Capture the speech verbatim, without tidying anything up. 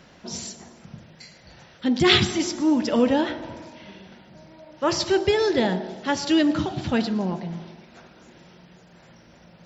Und das ist gut, oder? Was für Bilder hast du im Kopf heute Morgen?